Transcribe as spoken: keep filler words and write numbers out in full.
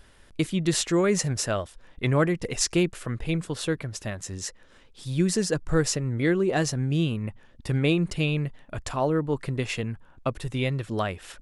If he destroys himself in order to escape from painful circumstances, he uses a person merely as a mean to maintain a tolerable condition up to the end of life.